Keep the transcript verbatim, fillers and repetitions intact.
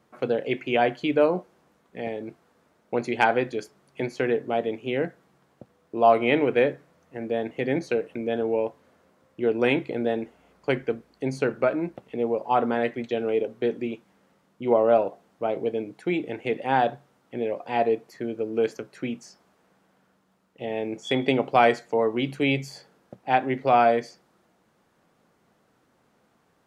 for their A P I key though, and once you have it, just insert it right in here, log in with it, and then hit insert, and then it will your link, and then click the insert button, and it will automatically generate a bit dot L Y U R L right within the tweet, and hit add, and it'll add it to the list of tweets. And same thing applies for retweets, at replies,